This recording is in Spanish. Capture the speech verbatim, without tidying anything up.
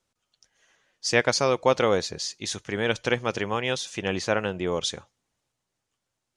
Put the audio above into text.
Se ha casado cuatro veces y sus primeros tres matrimonios finalizaron en divorcio.